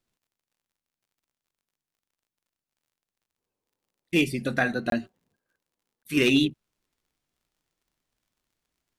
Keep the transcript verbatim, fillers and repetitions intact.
Sí, sí, total, total. Fideí,